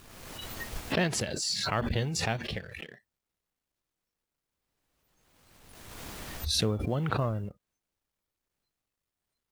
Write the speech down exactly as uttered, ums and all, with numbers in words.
Fan says, our pins have character. So if one con